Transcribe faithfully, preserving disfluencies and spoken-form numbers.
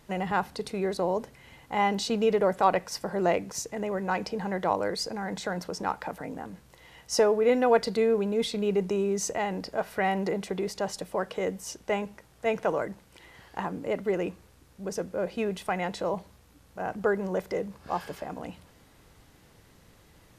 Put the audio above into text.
and a half to two years old, and she needed orthotics for her legs, and they were nineteen hundred dollars, and our insurance was not covering them. So we didn't know what to do. We knew she needed these, and a friend introduced us to four kids. Thank, thank the Lord. Um, it really was a, a huge financial uh, burden lifted off the family.